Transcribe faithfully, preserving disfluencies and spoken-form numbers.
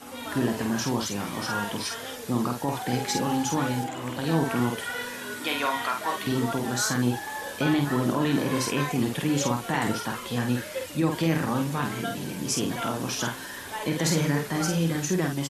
Kyllä tämä suosionosoitus, jonka kohteeksi olin suojelulta joutunut ja jonka kotiin tullessani, ennen kuin olin edes ehtinyt riisua päällystakkiani, jo kerroin vanhemmilleni siinä toivossa, että se herättäisi heidän sydämestään